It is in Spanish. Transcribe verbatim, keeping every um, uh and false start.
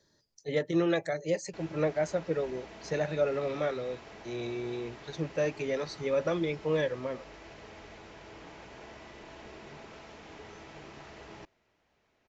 Ella tiene una casa, ella se compró una casa, pero se la regaló a la mamá, ¿no? Y resulta de que ella no se lleva tan bien con el hermano.